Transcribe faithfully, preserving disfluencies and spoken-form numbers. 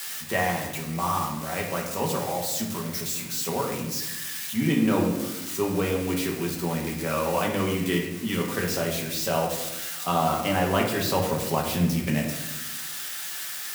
dad, your mom, right? Like, those are all super interesting stories. You didn't know the way in which it was going to go. I know you did, you know, criticize yourself, uh, and I like your self-reflections even at